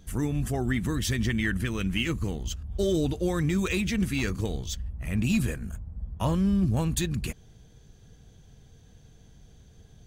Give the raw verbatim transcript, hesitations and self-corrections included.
Room for reverse-engineered villain vehicles, old or new agent vehicles, and even unwanted guests.